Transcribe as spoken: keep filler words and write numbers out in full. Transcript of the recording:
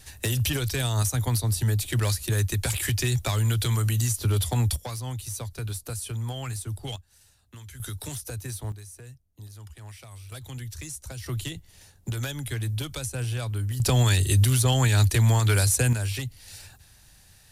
Et il pilotait un cinquante centimètres cubes lorsqu'il a été percuté par une automobiliste de trente-trois ans qui sortait de stationnement. Les secours n'ont pu que constater son décès. Ils ont pris en charge la conductrice, très choquée, de même que les deux passagères de huit ans et douze ans et un témoin de la scène âgé